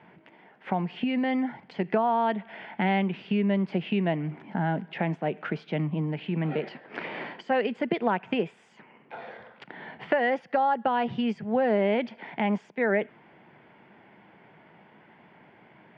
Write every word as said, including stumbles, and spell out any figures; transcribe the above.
From human to God and human to human. Uh, translate Christian in the human bit. So it's a bit like this. First, God by his word and spirit